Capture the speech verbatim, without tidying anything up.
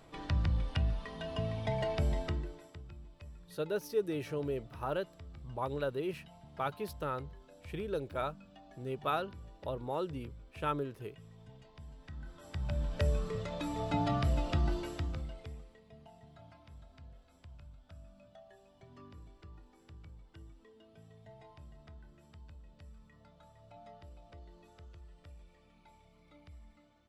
सदस्य देशों में भारत, बांग्लादेश, पाकिस्तान, श्रीलंका, नेपाल और मालदीव शामिल थे।